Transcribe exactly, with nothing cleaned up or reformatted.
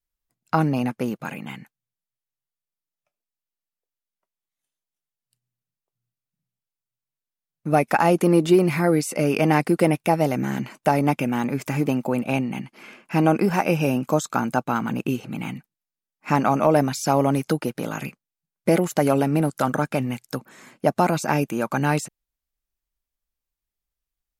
Anniina Piiparinen. Vaikka äitini Jean Harris ei enää kykene kävelemään tai näkemään yhtä hyvin kuin ennen, hän on yhä ehein koskaan tapaamani ihminen. Hän on olemassaoloni tukipilari, perusta jolle minut on rakennettu ja paras äiti, joka nais